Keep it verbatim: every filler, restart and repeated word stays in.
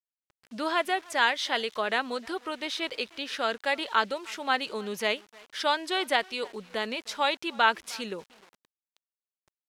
দু হাজার চার সালে করা মধ্যপ্রদেশের একটি সরকারি আদমশুমারি অনুযায়ী, সঞ্জয় জাতীয় উদ্যানে ছয়টি বাঘ ছিল।